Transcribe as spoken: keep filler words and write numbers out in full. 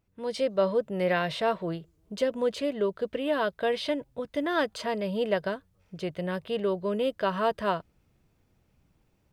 मुझे बहुत निराशा हुई जब मुझे लोकप्रिय आकर्षण उतना अच्छा नहीं लगा जितना कि लोगों ने कहा था।